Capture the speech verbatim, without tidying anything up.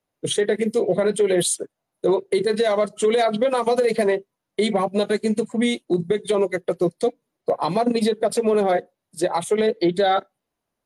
তো সেটা কিন্তু ওখানে চলে এসছে। তো এটা যে আবার চলে আসবে না আমাদের এখানে, এই ভাবনাটা কিন্তু খুবই উদ্বেগজনক একটা তথ্য। তো আমার নিজের কাছে মনে হয় যে আসলে এইটা